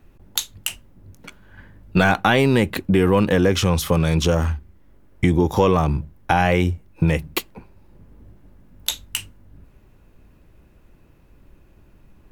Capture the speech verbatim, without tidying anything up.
Na I N E C dey run elections for Naija. You go call am I N E C.